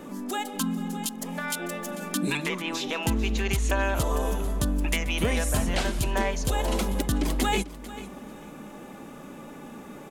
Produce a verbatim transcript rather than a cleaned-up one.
Baby, we can move it to the sound. Baby, your body looking nice.